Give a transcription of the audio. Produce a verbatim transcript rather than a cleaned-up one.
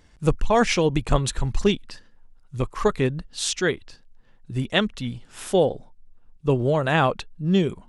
The partial becomes complete, the crooked straight, the empty full, the worn out new.